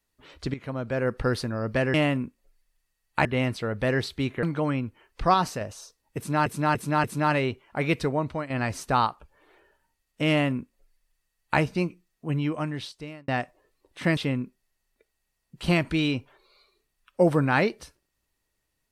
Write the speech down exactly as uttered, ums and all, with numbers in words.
to become a better person or a better and I dancer, a better speaker. Ongoing process. It's not, it's not, it's not, it's not a, I get to one point and I stop. And I think when you understand that transition can't be overnight,